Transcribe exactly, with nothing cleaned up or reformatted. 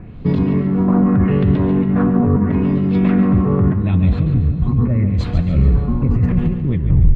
La mejor cultura en español que se está haciendo en